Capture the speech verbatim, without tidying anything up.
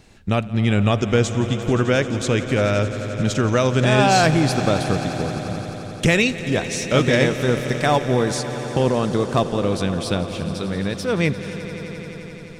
Not, you know, not the best rookie quarterback. Looks like uh, Mister Irrelevant is. Ah, he's the best rookie quarterback. Kenny? Yes. Okay. I mean, if, if the Cowboys hold on to a couple of those interceptions, I mean, it's. I mean,